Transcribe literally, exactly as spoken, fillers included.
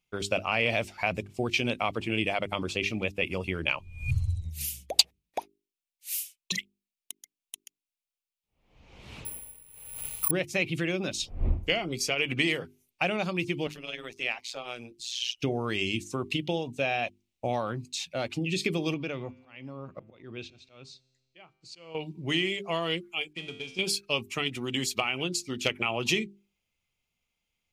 that I have had the fortunate opportunity to have a conversation with that you'll hear now. Rick, thank you for doing this. Yeah, I'm excited to be here. I don't know how many people are familiar with the Axon story. For people that aren't, uh, can you just give a little bit of a primer of what your business does? Yeah, so we are in the business of trying to reduce violence through technology.